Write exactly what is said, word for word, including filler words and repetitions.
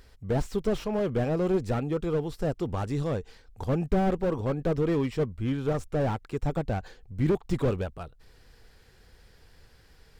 ব্যস্ততার সময় ব্যাঙ্গালোরের যানজটের অবস্থা এত বাজে হয়, ঘণ্টার পর ঘণ্টা ধরে ওইসব ভিড় রাস্তায় আটকে থাকাটা বিরক্তিকর ব্যাপার।